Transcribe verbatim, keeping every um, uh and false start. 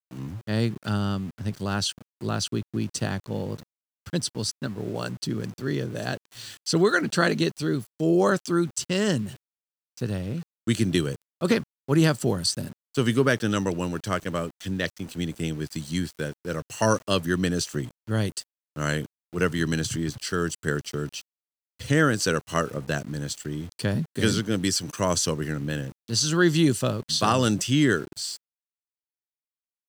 Okay. Um, I think last last week we tackled principles number one, two, and three of that. So we're going to try to get through four through ten today. We can do it. Okay. What do you have for us then? So if we go back to number one, we're talking about connecting, communicating with the youth that, that are part of your ministry. Right. All right. Whatever your ministry is, church, parachurch. Parents that are part of that ministry. Okay. Good. Because there's going to be some crossover here in a minute. This is a review, folks. Volunteers.